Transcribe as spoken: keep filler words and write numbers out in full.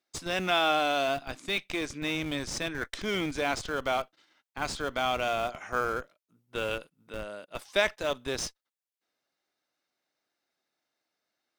So then uh, I think his name is Senator Coons asked her about asked her about uh, her the the effect of this